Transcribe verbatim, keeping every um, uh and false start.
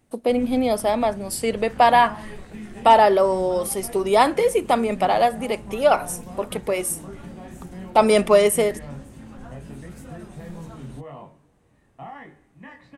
súper ingeniosa, además nos sirve para, para los estudiantes y también para las directivas, porque pues también puede ser